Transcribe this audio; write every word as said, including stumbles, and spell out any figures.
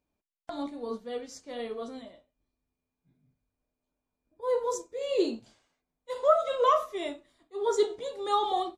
That monkey was very scary, wasn't it? But it was big. Why are you laughing? It was a big male monkey.